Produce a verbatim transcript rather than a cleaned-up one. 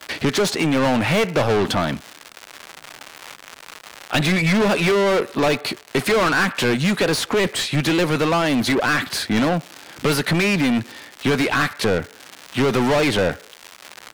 You're just in your own head the whole time. And you, you, you're like, if you're an actor, you get a script, you deliver the lines, you act, you know? But as a comedian, you're the actor, you're the writer,